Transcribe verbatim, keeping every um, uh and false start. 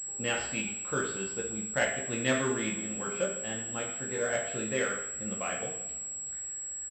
nasty curses that we practically never read in worship and might forget are actually there in the Bible.